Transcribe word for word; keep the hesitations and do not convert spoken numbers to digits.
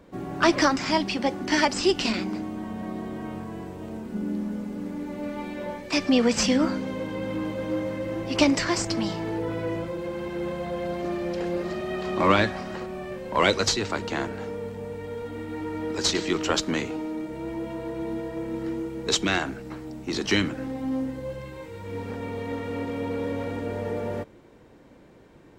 I can't help you, but perhaps he can. Take me with you. You can trust me. All right. All right, let's see if I can. Let's see if you'll trust me. This man, he's a German.